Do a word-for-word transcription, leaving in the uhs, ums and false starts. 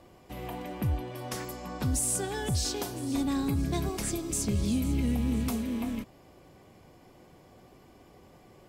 I'm searching and I'll melt into you.